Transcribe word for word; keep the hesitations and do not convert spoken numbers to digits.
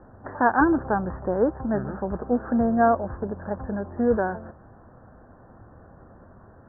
extra aandacht aan besteedt, met mm-hmm. bijvoorbeeld oefeningen of je betrekt de natuur daar